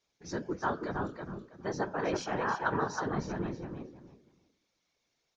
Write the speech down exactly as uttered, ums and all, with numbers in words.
Executar el camí desapareixerà amb el sanejament.